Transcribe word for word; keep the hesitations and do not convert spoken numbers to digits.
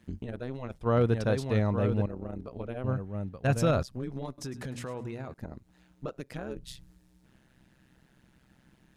You know, they want to throw the you know, touchdown, they want to run, but whatever. Run, but That's whatever. us. We want to control the outcome. But the coach,